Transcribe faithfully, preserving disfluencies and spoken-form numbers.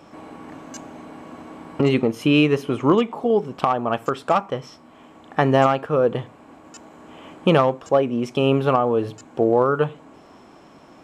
As you can see, this was really cool at the time when I first got this. And then I could, you know, play these games when I was bored.